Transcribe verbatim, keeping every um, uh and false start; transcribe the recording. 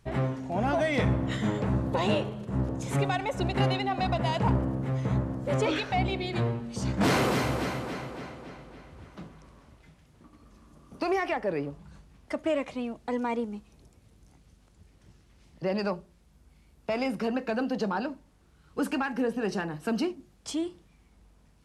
कौन आ गई है? वही जिसके बारे में सुमित्रा देवी ने हमें बताया था, विजय की पहली बीवी। तुम यहाँ क्या कर रही हो? कपड़े रख रही हूँ अलमारी में। रहने दो, पहले इस घर में कदम तो जमा लो, उसके बाद घर से ले जाना, समझी? जी।